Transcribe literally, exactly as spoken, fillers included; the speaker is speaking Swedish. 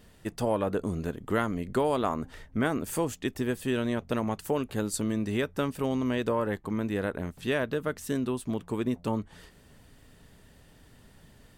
Det talade under Grammy-galan. Men först i T V fyra-nyheten om att Folkhälsomyndigheten från och med idag rekommenderar en fjärde vaccindos mot covid nitton